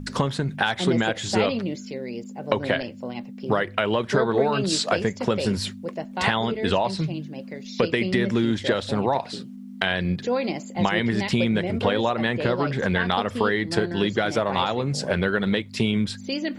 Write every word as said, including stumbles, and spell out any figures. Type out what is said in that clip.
Clemson actually and this matches exciting up. New series of Illuminate okay. Philanthropy. Right. I love Trevor Lawrence. I think Clemson's talent is awesome, but they did lose Justin Ross. And Miami's a team that can play a lot of man coverage, and they're not afraid to leave guys out on islands, and they're going to make teams